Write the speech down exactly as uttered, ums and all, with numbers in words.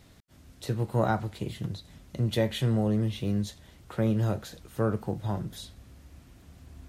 Typical applications: injection molding machines, crane hooks, vertical pumps.